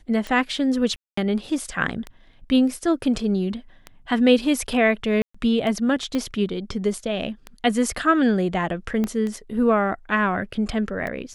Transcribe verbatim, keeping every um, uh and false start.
and the factions which began in his time, being still continued, have made his character be as much disputed to this day, as is commonly that of princes who are our contemporaries.